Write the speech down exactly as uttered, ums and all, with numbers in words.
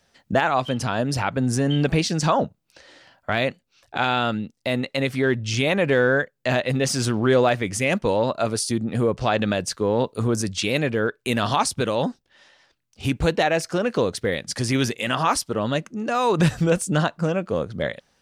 That oftentimes happens in the patient's home, right? Um, and, and if you're a janitor, uh, and this is a real life example of a student who applied to med school, who was a janitor in a hospital, he put that as clinical experience because he was in a hospital. I'm like, no, that's not clinical experience.